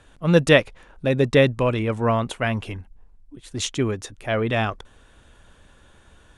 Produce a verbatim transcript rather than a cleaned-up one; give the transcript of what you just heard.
On the deck lay the dead body of Rance Rankin, which the stewards had carried out.